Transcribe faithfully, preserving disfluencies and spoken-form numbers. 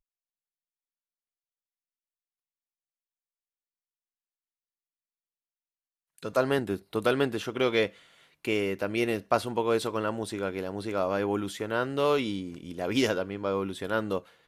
Totalmente, totalmente. Yo creo que, que también es- pasa un poco eso con la música, que la música va evolucionando y, y la vida también va evolucionando.